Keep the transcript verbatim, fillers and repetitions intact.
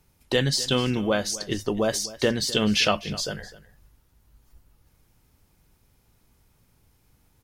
Denistone West is the West Denistone Shopping Centre.